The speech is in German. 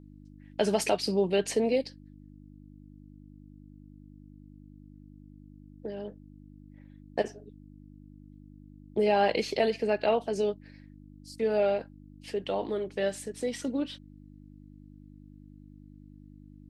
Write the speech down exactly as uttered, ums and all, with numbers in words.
Also was glaubst du, wo Wirtz hingeht? Ja. Also, ja, ich ehrlich gesagt auch. Also für, für Dortmund wäre es jetzt nicht so gut.